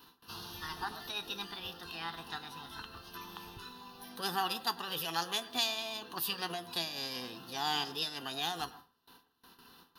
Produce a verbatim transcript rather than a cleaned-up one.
¿Cuándo ustedes tienen previsto que ya restablecen el trabajo? Pues ahorita provisionalmente, posiblemente ya el día de mañana.